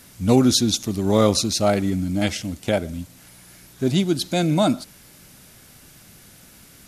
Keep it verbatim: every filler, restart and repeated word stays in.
notices for the Royal Society and the National Academy, that he would spend months